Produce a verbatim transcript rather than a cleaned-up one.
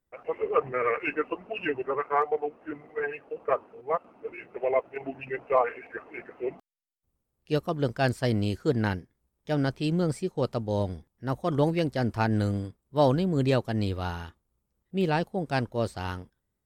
ถ้าเกิดเนี่ยเอกชนผู้ยืมกับธนาคารมาลงทุนในโครงการของรัฐแต่เอกจะมารับเงินบ่มีเงินจ่ายเอกเอกชนเกี่ยวกับเรื่องการใช้หนี้คืนนั้นเจ้าหน้าที่เมืองสีโคตะบองนครหลวงเวียงจันทน์ท่านหนึ่งเว้าในมือเดียวกันนี่ว่ามีหลายโครงการก่อสร้าง